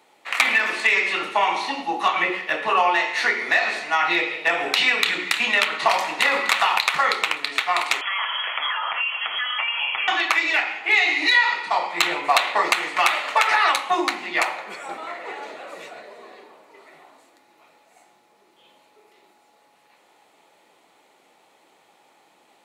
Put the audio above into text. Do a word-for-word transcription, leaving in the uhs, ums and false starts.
He never said to the pharmaceutical company that put all that trick medicine out here that will kill you. He never talked to them about personal responsibility. He ain't never talked to him about personal responsibility. What kind of fools are y'all?